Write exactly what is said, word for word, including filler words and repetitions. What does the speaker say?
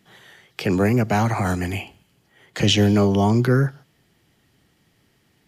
can bring about harmony, because you're no longer